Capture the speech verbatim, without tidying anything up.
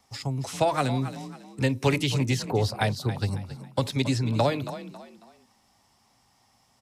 vor allem in den politischen Diskurs einzubringen. Und mit diesem neuen